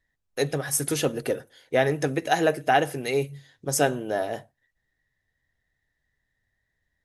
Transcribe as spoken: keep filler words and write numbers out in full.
انت ما حسيتوش قبل كده؟ يعني انت في بيت اهلك انت عارف ان ايه مثلا.